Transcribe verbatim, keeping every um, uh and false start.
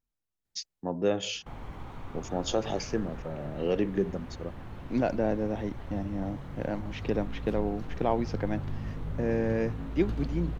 ما تضيعش، وفي ماتشات حاسمة، فغريب جدا بصراحة. لا ده ده ده حقيقي يعني. آه، آه، مشكلة مشكلة ومشكلة عويصة كمان. آه، ديوك جودين